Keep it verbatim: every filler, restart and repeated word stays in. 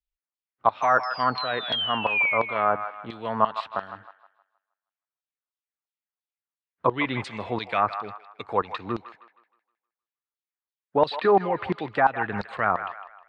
A heart contrite and humbled, O God, you will not spurn. A reading from the Holy Gospel according to Luke. While still more people gathered in the crowd,